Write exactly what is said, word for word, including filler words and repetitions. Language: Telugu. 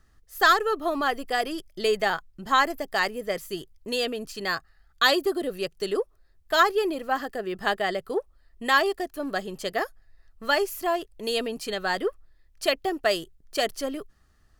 సార్వభౌమాధికారి లేదా భారత కార్యదర్శి నియమించిన ఐదుగురు వ్యక్తులు కార్యనిర్వాహక విభాగాలకు నాయకత్వం వహించగా, వైస్రాయ్ నియమించిన వారు చట్టంపై చర్చలు